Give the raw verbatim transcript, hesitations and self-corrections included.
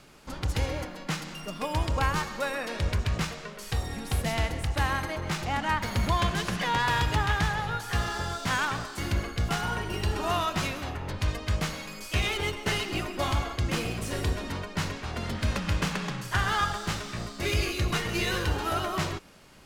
The whole wide world, you satisfy me, and I wanna struggle out for you, for you. Anything you want me to, I'll be with you.